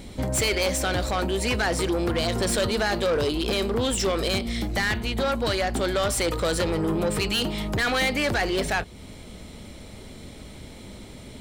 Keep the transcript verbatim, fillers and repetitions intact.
سید احسان خاندوزی وزیر امور اقتصادی و دارایی امروز جمعه در دیدار با آیت الله سید کاظم نورمفیدی نماینده ولی فقیه